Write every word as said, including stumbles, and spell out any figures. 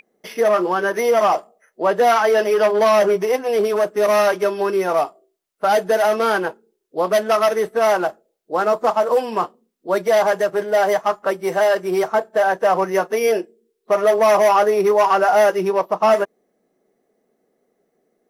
مبشرا ونذيرا وداعيا إلى الله بإذنه وسراجا منيرا، فأدى الأمانة وبلغ الرسالة ونصح الأمة وجاهد في الله حق جهاده حتى أتاه اليقين، صلى الله عليه وعلى آله وصحابه.